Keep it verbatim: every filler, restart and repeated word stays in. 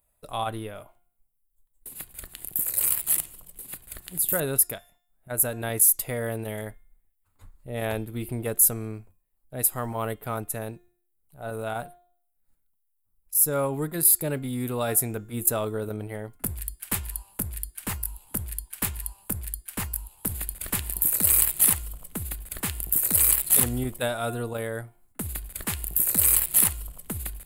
audio. Let's try this guy. Has that nice tear in there, and we can get some nice harmonic content out of that. So we're just going to be utilizing the Beats algorithm in here. Gonna mute that other layer.